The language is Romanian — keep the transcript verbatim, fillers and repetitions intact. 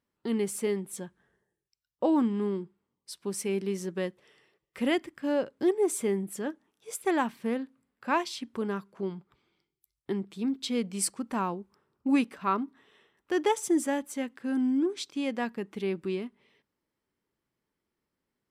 în esență. "Oh, nu," spuse Elizabeth, "cred că, în esență, este la fel ca și până acum." În timp ce discutau, Wickham dădea senzația că nu știe dacă trebuie